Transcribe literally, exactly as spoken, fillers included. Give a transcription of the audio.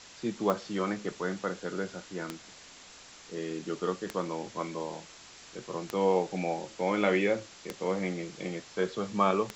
situaciones que pueden parecer desafiantes. Eh, yo creo que cuando, cuando de pronto, como todo en la vida, que todo en, en exceso es malo,